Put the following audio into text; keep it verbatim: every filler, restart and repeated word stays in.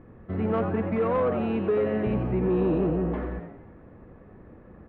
I nostri fiori bellissimi